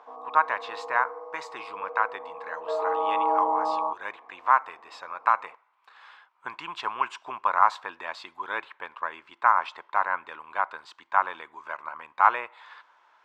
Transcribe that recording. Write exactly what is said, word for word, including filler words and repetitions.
Cu toate acestea, peste jumătate dintre australieni au asigurări private de sănătate. În timp ce mulți cumpără astfel de asigurări pentru a evita așteptarea îndelungată în spitalele guvernamentale,